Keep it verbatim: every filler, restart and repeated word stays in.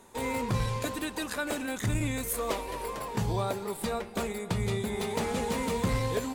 كترة الخان الرخيصة وقالوا فيها الطيبين.